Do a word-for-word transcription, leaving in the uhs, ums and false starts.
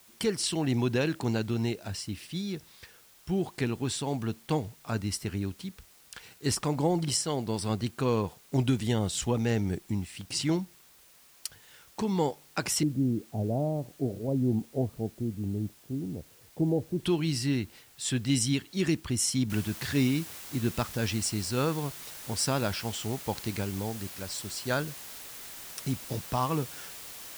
quels sont les modèles qu'on a donnés à ces filles pour qu'elles ressemblent tant à des stéréotypes? Est-ce qu'en grandissant dans un décor, on devient soi-même une fiction? Comment accéder à l'art, au royaume enchanté du mainstream? Comment s'autoriser ce désir irrépressible de créer et de partager ses œuvres? En ça, la chanson porte également des classes sociales et on parle